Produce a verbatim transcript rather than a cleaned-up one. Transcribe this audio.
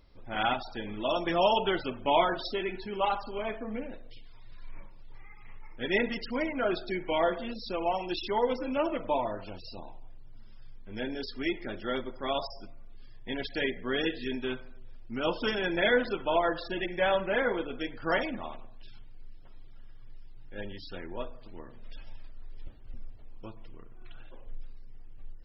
past, and lo and behold, there's a barge sitting two lots away from it. And in between those two barges, along the shore, was another barge I saw. And then this week, I drove across the interstate bridge into Milton, and there's a barge sitting down there with a big crane on it. And you say, what the world? What the world?